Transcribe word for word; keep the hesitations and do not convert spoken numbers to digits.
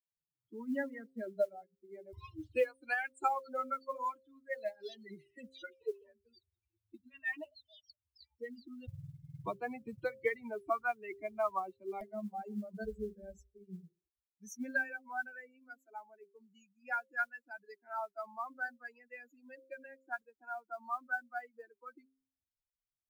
चूड़ियां भी इत्थे अंदर रखदियां ने ते असरैन साहब ने उन्हां कोल और चूजे लै लैने छोटे कितने लैने तीन चूजे पता नहीं तितर केड़ी नस्ल दा लेकिन ना माशाल्लाह का माई मदर से बेस्ट बिस्मिल्लाहिर्रहमानिर्रहीम अस्सलाम वालेकुम जी की हाल चाल है साडे देखण वाले तमाम बहन भाइयों दे असीं उम्मीद करने साडे देखण वाले तमाम बहन भाई बिल्कुल ठीक